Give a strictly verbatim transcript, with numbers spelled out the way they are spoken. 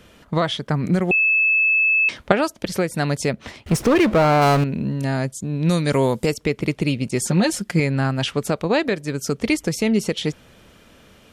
ваши там нервы. Пожалуйста, присылайте нам эти истории по номеру пять пять три три в виде смс и на наш WhatsApp и Viber девять ноль три сто семьдесят шесть.